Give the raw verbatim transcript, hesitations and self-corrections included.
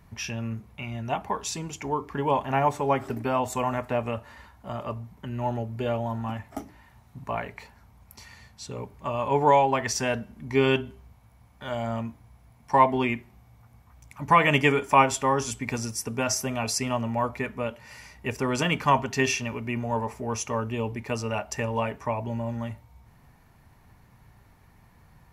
function, and that part seems to work pretty well. And I also like the bell, so I don't have to have a, a, a normal bell on my bike. So uh, overall, like I said, good. Um, probably, I'm probably going to give it five stars just because it's the best thing I've seen on the market. But if there was any competition, it would be more of a four-star deal because of that tail light problem only.